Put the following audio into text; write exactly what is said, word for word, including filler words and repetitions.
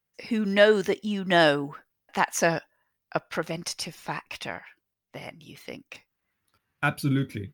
who know that you know. That's a, a preventative factor then, you think? Absolutely.